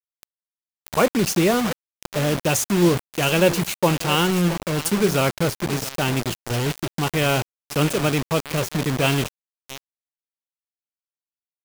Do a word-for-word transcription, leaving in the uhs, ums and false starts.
Freut mich sehr, äh, dass du ja relativ spontan äh, zugesagt hast für dieses kleine Gespräch. Ich mache ja sonst immer den Podcast mit dem Daniel